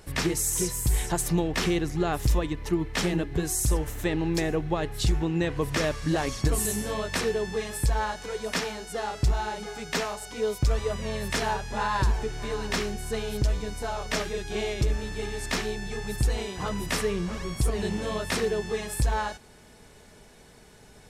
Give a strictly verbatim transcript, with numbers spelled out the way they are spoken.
Yes, I smoke haters live fire through cannabis. So fam, no matter what, you will never rap like this. From the north to the west side, throw your hands up high. If you got skills, throw your hands up high. If you're feeling insane, or you talk, or you game, let me hear you scream, you insane. I'm insane, I'm insane. From the north to the west side.